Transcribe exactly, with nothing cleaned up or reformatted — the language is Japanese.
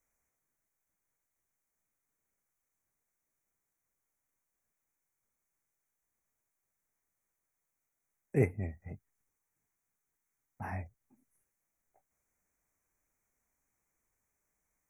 ええ、ええ、ええ、はい。